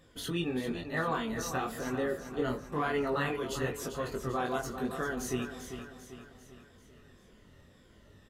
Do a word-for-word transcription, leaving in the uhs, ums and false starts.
Sweden and airline and stuff, and they're, you know, providing a language that's supposed to provide lots of concurrency.